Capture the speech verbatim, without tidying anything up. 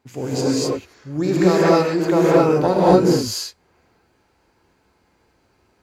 Before he says, we've got, we've got abundance.